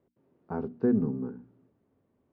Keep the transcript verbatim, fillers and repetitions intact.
Αρτένομαι.